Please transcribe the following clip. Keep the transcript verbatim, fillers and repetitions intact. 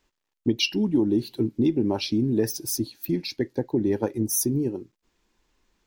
Mit Studiolicht und Nebelmaschinen lässt es sich viel spektakulärer inszenieren.